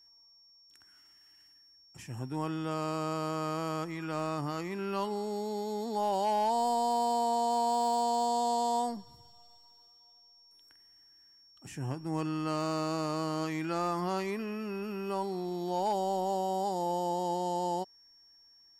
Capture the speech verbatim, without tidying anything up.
أشهد أن لا إله إلا الله أشهد أن لا إله إلا الله